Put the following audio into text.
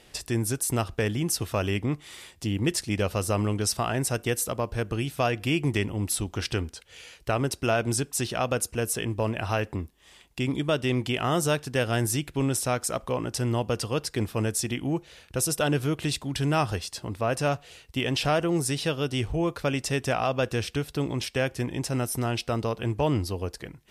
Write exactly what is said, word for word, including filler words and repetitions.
den Sitz nach Berlin zu verlegen. Die Mitgliederversammlung des Vereins hat jetzt aber per Briefwahl gegen den Umzug gestimmt. Damit bleiben siebzig Arbeitsplätze in Bonn erhalten. Gegenüber dem G A sagte der Rhein-Sieg-Bundestagsabgeordnete Norbert Röttgen von der C D U, das ist eine wirklich gute Nachricht. Und weiter, die Entscheidung sichere die hohe Qualität der Arbeit der Stiftung und stärkt den internationalen Standort in Bonn, so Röttgen.